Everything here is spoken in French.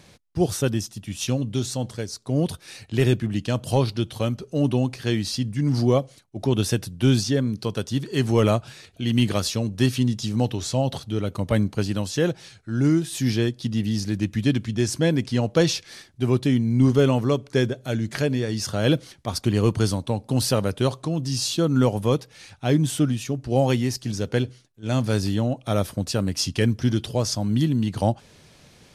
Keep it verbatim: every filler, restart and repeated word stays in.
pour sa destitution, deux cent treize contre. Les républicains proches de Trump ont donc réussi d'une voix au cours de cette deuxième tentative. Et voilà, l'immigration définitivement au centre de la campagne présidentielle. Le sujet qui divise les députés depuis des semaines et qui empêche de voter une nouvelle enveloppe d'aide à l'Ukraine et à Israël. Parce que les représentants conservateurs conditionnent leur vote à une solution pour enrayer ce qu'ils appellent l'invasion à la frontière mexicaine. Plus de trois cent mille migrants